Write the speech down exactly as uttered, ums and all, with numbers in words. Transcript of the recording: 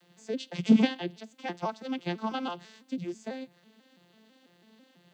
Switch. I just can't talk to them. I can't call my mom. Did you say?